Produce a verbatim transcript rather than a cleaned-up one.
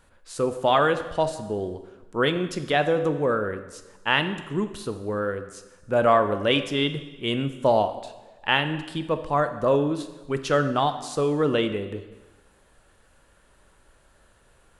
So far as possible, bring together the words and groups of words that are related in thought, and keep apart those which are not so related.